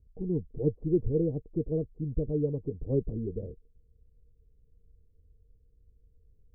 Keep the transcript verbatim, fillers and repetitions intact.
কোনো বজ্র ঝড়ে আটকে পড়ার চিন্তাটাই আমাকে ভয় পাইয়ে দেয়।